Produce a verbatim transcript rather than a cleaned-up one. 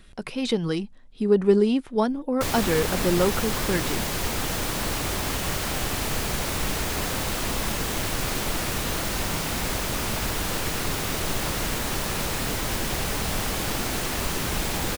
Occasionally, he would relieve one or other of the local clergy.